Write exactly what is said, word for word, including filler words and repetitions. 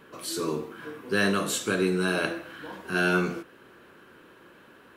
So they're not spreading there. Um,